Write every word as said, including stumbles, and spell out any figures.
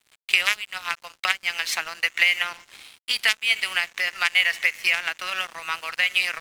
que hoy nos acompañan al Salón de Pleno y también de una manera especial a todos los romangordeños y